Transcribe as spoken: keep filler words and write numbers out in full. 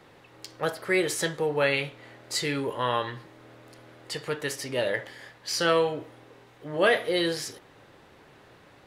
let's create a simple way to um, to put this together. So what is